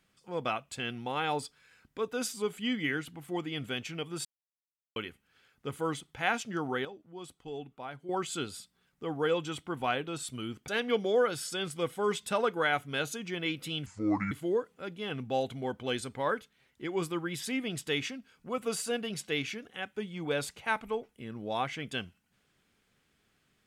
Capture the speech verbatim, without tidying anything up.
of about ten miles, but this is a few years before the invention of the steam locomotive. The first passenger rail was pulled by horses. The rail just provided a smooth. Samuel Morse sends the first telegraph message in eighteen forty-four. Again, Baltimore plays a part. It was the receiving station with the sending station at the U S Capitol in Washington.